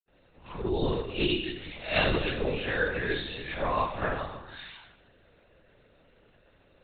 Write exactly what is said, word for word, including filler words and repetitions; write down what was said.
Pool of eight analytical characters to draw from.